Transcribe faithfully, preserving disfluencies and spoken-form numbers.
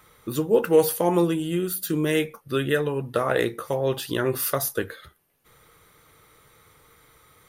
The wood was formerly used to make the yellow dye called young fustic.